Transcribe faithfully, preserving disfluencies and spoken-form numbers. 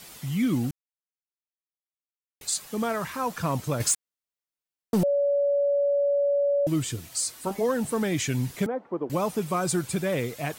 you, no matter how complex solutions. For more information, connect with a wealth advisor today at